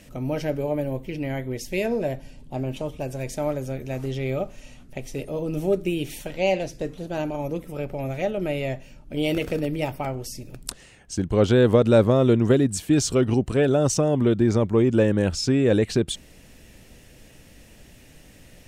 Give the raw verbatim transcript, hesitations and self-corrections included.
Comme moi, j'ai un bureau à Milwaukee, j'en ai un à Graceville. Euh, la même chose pour la direction de la, la D G A. Fait que c'est, au niveau des frais, là, c'est peut-être plus Mme Rondeau qui vous répondrait, là, mais euh, il y a une économie à faire aussi. Là. Si le projet va de l'avant, le nouvel édifice regrouperait l'ensemble des employés de la M R C, à l'exception